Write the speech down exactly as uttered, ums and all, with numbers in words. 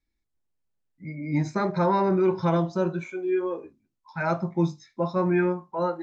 İnsan tamamen böyle karamsar düşünüyor. Hayata pozitif bakamıyor falan.